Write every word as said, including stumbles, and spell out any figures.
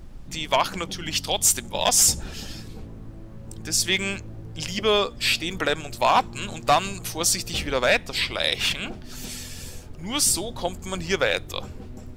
die machen natürlich trotzdem was. Deswegen lieber stehen bleiben und warten und dann vorsichtig wieder weiterschleichen. Nur so kommt man hier weiter.